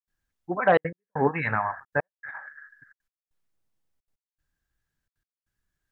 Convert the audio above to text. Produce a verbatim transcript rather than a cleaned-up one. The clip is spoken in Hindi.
स्कूबा डाइविंग तो हो रही है ना वहाँ पे?